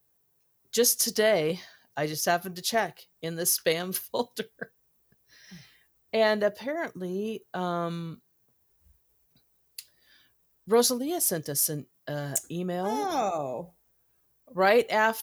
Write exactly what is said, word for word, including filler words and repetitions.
just today, I just happened to check in the spam folder. And apparently, um, Rosalia sent us an uh, email. Oh. Right after